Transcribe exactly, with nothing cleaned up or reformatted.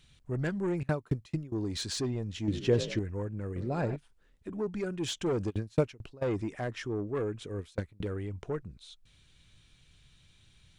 Remembering how continually Sicilians use gesture in ordinary life, it will be understood that in such a play the actual words are of secondary importance.